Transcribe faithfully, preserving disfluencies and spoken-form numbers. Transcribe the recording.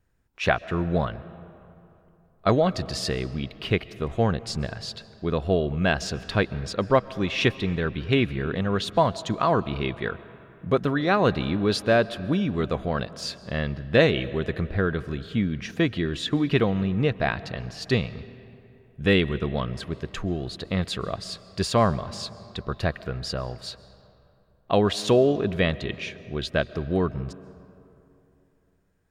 Chapter one. I wanted to say we'd kicked the hornet's nest, with a whole mess of Titans abruptly shifting their behavior in a response to our behavior. But the reality was that we were the hornets, and they were the comparatively huge figures who we could only nip at and sting. They were the ones with the tools to answer us, disarm us, to protect themselves. Our sole advantage was that the Wardens